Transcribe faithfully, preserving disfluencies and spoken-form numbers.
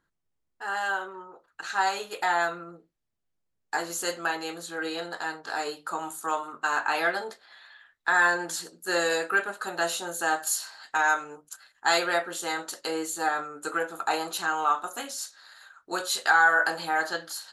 Um, hi, um, as you said, my name is Lorraine and I come from uh, Ireland. And the group of conditions that um, I represent is um, the group of ion channelopathies, which are inherited